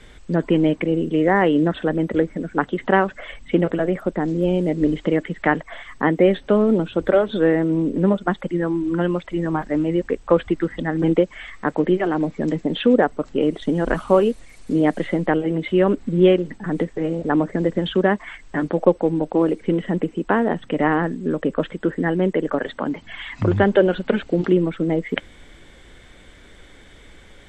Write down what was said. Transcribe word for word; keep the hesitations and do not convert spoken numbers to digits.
no tiene credibilidad, y no solamente lo dicen los magistrados, sino que lo dijo también el Ministerio Fiscal. Ante esto, nosotros eh, no hemos más tenido, no hemos tenido más remedio que constitucionalmente acudir a la moción de censura, porque el señor Rajoy ni ha presentado la dimisión, y él, antes de la moción de censura, tampoco convocó elecciones anticipadas, que era lo que constitucionalmente le corresponde. Por lo tanto, nosotros cumplimos una exigencia